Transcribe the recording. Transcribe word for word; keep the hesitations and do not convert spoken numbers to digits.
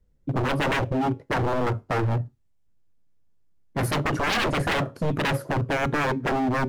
बहुत ज्यादा हीट करने लगता है। ऐसा कुछ हो रहा है जैसे आप की प्रेस करते हो तो एकदम वो